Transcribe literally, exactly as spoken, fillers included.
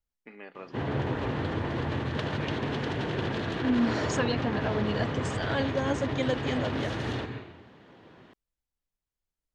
Me rasgo la nariz. Mm, Sabía que no era buena idea que salgas aquí en la tienda abierta.